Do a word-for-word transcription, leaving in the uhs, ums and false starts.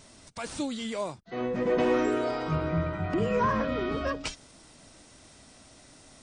Спасу ее!